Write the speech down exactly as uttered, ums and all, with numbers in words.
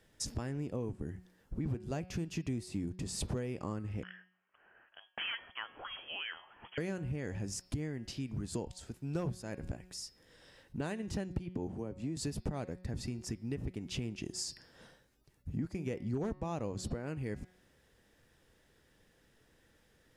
It's finally over. We would like to introduce you to Spray On Hair. Spray On Hair has guaranteed results with no side effects. nine in ten people who have used this product have seen significant changes. You can get your bottle of Spray On Hair